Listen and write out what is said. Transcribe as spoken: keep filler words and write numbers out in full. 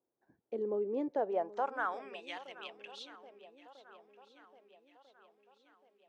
El movimiento había en torno a un millar de miembros.